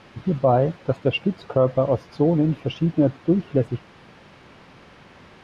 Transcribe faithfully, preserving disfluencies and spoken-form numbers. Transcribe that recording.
Hierbei, dass der Stützkörper aus Zonen verschiedener Durchlässigkeit